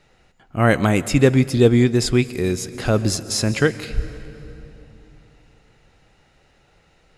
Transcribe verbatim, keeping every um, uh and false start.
All right, my T W T W this week is Cubs-centric.